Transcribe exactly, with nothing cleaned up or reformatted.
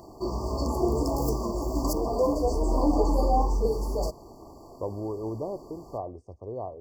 طب وده تنفع لسفرية